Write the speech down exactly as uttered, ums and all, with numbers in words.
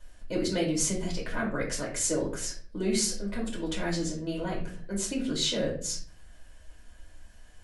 It was made of synthetic fabrics like silks, loose and comfortable trousers of knee length, and sleeveless shirts.